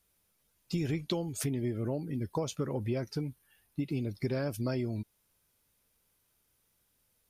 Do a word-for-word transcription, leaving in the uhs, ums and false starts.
Dy rykdom fine wy werom yn de kostbere objekten dy't yn it gref meijûn.